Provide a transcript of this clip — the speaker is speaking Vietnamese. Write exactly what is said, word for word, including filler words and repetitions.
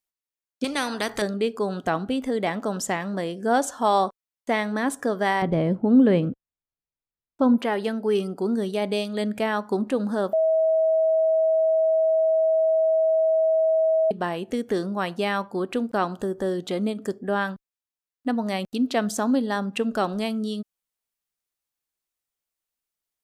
Chính ông đã từng đi cùng Tổng bí thư Đảng Cộng sản Mỹ Gus Hall sang Moscow để huấn luyện. Phong trào dân quyền của người da đen lên cao cũng trùng hợp bảy tư tưởng ngoại giao của Trung Cộng từ từ trở nên cực đoan. Năm một nghìn chín trăm sáu mươi lăm, Trung Cộng ngang nhiên